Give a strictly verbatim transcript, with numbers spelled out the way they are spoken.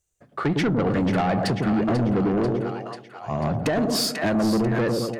creature building guide to be a little uh, dense and a little bit